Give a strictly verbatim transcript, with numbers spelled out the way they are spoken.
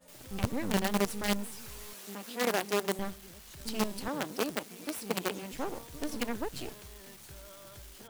Apparently none of his friends cared about David enough to tell him, David, this is going to get you in trouble. This is going to hurt you.